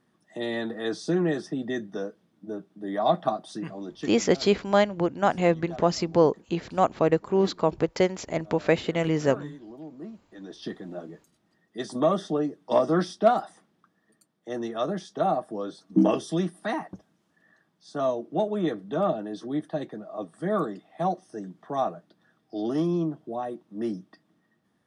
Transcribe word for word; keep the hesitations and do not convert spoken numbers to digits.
And as soon as he did the, the, the autopsy on the chicken This nugget, achievement would not have been possible if not for the crew's competence and professionalism. very little meat in this chicken nugget. It's mostly other stuff. And the other stuff was mostly fat. So what we have done is we've taken a very healthy product, lean white meat,